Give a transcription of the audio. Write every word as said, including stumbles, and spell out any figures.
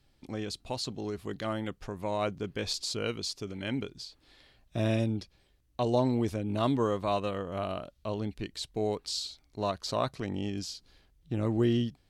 as possible if we're going to provide the best service to the members. And along with a number of other uh, Olympic sports like cycling is, you know, we